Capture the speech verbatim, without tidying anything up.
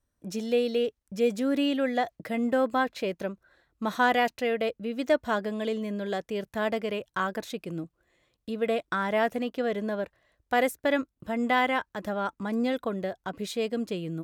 ജില്ലയിലെ ജെജൂരിയിലുള്ള ഖണ്ഡോബ ക്ഷേത്രം മഹാരാഷ്ട്രയുടെ വിവിധ ഭാഗങ്ങളിൽ നിന്നുള്ള തീർത്ഥാടകരെ ആകർഷിക്കുന്നു, ഇവിടെ ആരാധനയ്ക്ക് വരുന്നവർ പരസ്പരം ഭണ്ഡാര അഥവാ മഞ്ഞൾ കൊണ്ട് അഭിഷേകം ചെയ്യുന്നു.